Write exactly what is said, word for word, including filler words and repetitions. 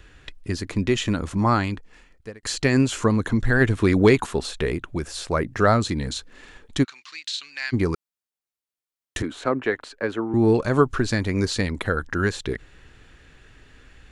is a condition of mind that extends from a comparatively wakeful state with slight drowsiness to complete somnambulism. Two subjects, as a rule, ever presenting the same characteristic.